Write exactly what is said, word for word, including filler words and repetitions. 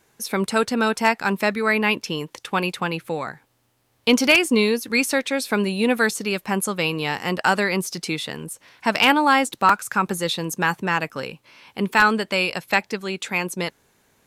From Totemo Tech on February nineteenth, twenty twenty-four. In today's news, researchers from the University of Pennsylvania and other institutions have analyzed box compositions mathematically and found that they effectively transmit